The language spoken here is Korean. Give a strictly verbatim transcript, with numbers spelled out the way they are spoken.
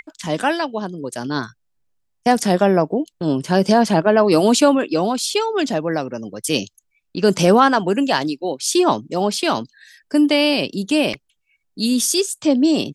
잘 가려고 하는 거잖아. 대학 잘 가려고? 응, 자, 대학 잘 가려고 영어 시험을, 영어 시험을 잘 보려고 그러는 거지. 이건 대화나 뭐 이런 게 아니고 시험, 영어 시험. 근데 이게 이 시스템이